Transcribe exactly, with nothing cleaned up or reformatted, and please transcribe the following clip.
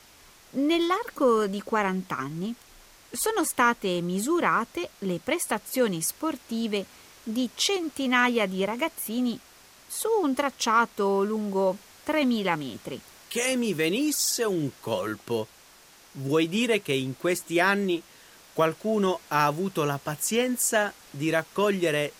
Nell'arco di quaranta anni sono state misurate le prestazioni sportive di centinaia di ragazzini su un tracciato lungo tremila metri. Che mi venisse un colpo! Vuoi dire che in questi anni qualcuno ha avuto la pazienza di raccogliere